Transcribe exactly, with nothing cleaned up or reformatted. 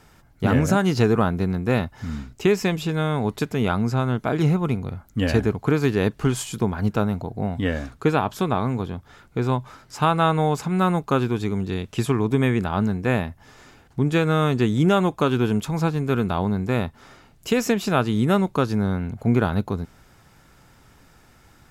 양산이 예. 제대로 안 됐는데 음. 티에스엠씨는 어쨌든 양산을 빨리 해버린 거예요. 예. 제대로. 그래서 이제 애플 수주도 많이 따낸 거고. 예. 그래서 앞서 나간 거죠. 그래서 사 나노, 삼 나노까지도 지금 이제 기술 로드맵이 나왔는데 문제는 이제 이 나노까지도 지금 청사진들은 나오는데 티에스엠씨는 아직 이 나노까지는 공개를 안 했거든요.